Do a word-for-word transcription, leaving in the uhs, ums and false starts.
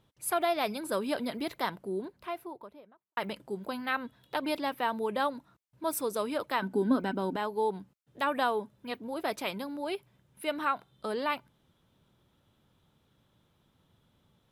Sau đây là những dấu hiệu nhận biết cảm cúm. Thai phụ có thể mắc phải bệnh cúm quanh năm, đặc biệt là vào mùa đông. Một số dấu hiệu cảm cúm ở bà bầu bao gồm đau đầu, nghẹt mũi và chảy nước mũi, viêm họng, ớn lạnh.